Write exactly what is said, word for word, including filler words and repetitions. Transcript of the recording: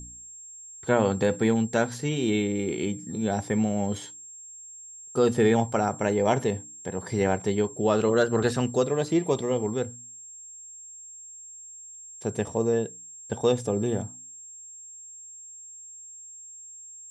Claro, te pillo un taxi y, y hacemos, coincidimos para, para llevarte. Pero es que llevarte yo cuatro horas, porque son cuatro horas ir, cuatro horas volver. O sea, te jode, te jodes todo el día.